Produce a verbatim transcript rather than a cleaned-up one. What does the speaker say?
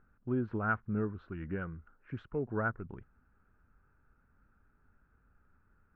Liz laughed nervously again. She spoke rapidly.